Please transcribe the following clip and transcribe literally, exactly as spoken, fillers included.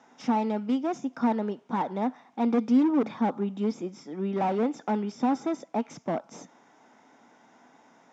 China's biggest economic partner, and the deal would help reduce its reliance on resources exports.